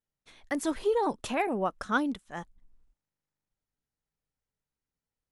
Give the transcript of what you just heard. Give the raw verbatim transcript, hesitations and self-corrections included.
And so he don't care what kind of it.